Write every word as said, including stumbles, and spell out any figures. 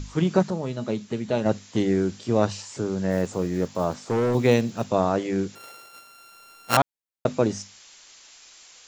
振り方もなんか行ってみたいなっていう気はするね。そういうやっぱ草原、やっぱああいう、あやっぱり